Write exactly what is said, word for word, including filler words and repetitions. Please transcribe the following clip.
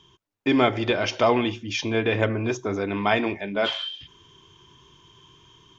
Immer wieder erstaunlich, wie schnell der Herr Minister seine Meinung ändert.